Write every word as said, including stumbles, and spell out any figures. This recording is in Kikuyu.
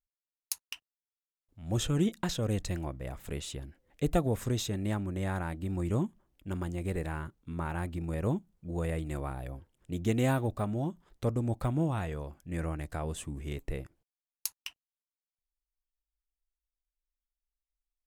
Mũcori acorete ng'ombe ya Friesian. Ĩtagwo Friesian nĩ amu nĩ ya rangi mũirũ na manyegerera ma rangi mwerũ guoya-inĩ wayo. Ningĩ nĩ ya gũkamwo tondũ mũkamo wayo nĩ ũroneka ũcuhĩte.